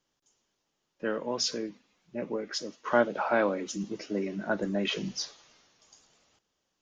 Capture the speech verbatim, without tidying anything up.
There are also networks of private highways in Italy and other nations.